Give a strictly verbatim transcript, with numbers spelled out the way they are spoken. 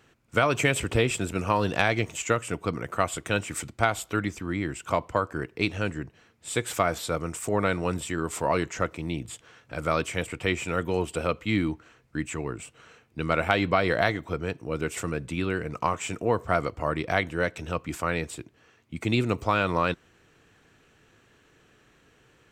Valley Transportation has been hauling ag and construction equipment across the country for the past thirty-three years. Call Parker at eight hundred, six five seven, four nine one zero for all your trucking needs. At Valley Transportation, our goal is to help you reach yours. No matter how you buy your ag equipment, whether it's from a dealer, an auction, or a private party, AgDirect can help you finance it. You can even apply online.